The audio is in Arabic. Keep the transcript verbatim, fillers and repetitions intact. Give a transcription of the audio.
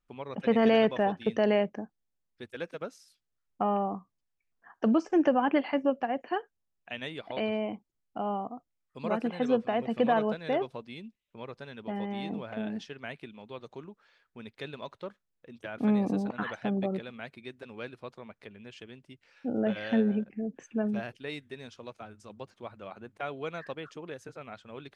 في مرة في تانية كده نبقى ثلاثة في فاضيين. ثلاثة في ثلاثة بس. اه. طب بص انت بعت لي الحسبة بتاعتها. عينيا حاضر. اه. اه. في مرة بعت لي تانية الحسبة نبقى ف- بتاعتها في كده مرة على تانية نبقى الواتساب. فاضيين في مرة تانية نبقى فاضيين تمام تمام. وهشير معاكي الموضوع ده كله ونتكلم أكتر. أنت عارفاني أساسا امم أنا احسن بحب برضه. الكلام معاكي جدا وبقالي فترة ما اتكلمناش يا بنتي. ف... الله يخليك، تسلم. فهتلاقي الدنيا إن شاء الله اتظبطت واحدة واحدة. أنت وانا طبيعة شغلي أساسا عشان أقول لك